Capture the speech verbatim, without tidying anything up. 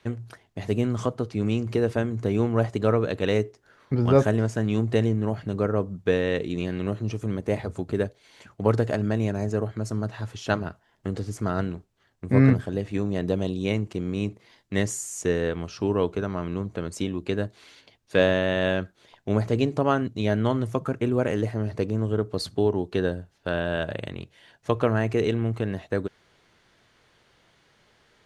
محتاجين نخطط يومين كده، فاهم؟ انت يوم رايح تجرب اكلات، وهنخلي بالظبط. مثلا يوم تاني نروح نجرب آه، يعني نروح نشوف المتاحف وكده. وبرضك المانيا انا عايز اروح مثلا متحف الشمع، لو انت تسمع عنه. نفكر امم. نخليها في يوم، يعني ده مليان كمية ناس آه، مشهورة وكده، معمول لهم تماثيل وكده. ف ومحتاجين طبعا يعني نقعد نفكر ايه الورق اللي احنا محتاجينه غير الباسبور وكده. ف يعني فكر معايا كده ايه اللي ممكن نحتاجه.